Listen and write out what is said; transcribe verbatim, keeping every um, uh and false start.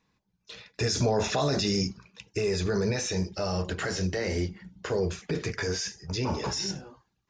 This morphology is reminiscent of the present-day Propithecus genus.